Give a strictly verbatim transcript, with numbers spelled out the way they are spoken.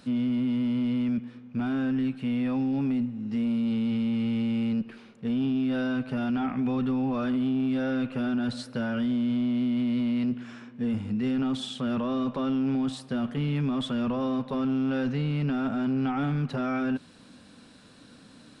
مالك يوم الدين إياك نعبد وإياك نستعين اهدنا الصراط المستقيم صراط الذين أنعمت عليهم